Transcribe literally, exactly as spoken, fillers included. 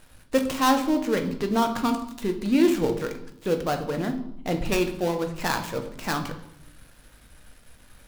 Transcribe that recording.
The casual drink did not constitute the usual drink stood by the winner and paid for with cash over the counter.